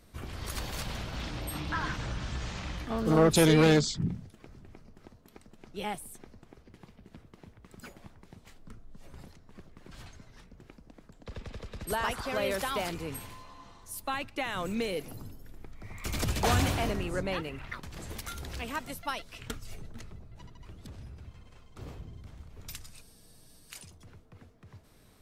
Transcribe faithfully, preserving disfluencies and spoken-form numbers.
Oh, no, rotating rays. Yes. Last player standing. Spike down mid. One enemy remaining. I have the spike.